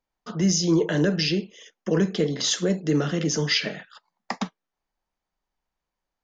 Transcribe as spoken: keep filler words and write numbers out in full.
désigne un objet pour lequel il souhaite démarrer les enchères.